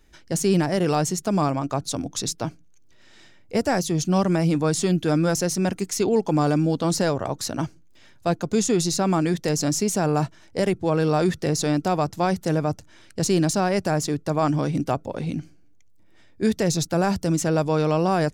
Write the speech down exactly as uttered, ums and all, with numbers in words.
ja siinä erilaisista maailmankatsomuksista. Etäisyys normeihin voi syntyä myös esimerkiksi ulkomaille muuton seurauksena. Vaikka pysyisi saman yhteisön sisällä, eri puolilla yhteisöjen tavat vaihtelevat ja siinä saa etäisyyttä vanhoihin tapoihin. Yhteisöstä lähtemisellä voi olla laajat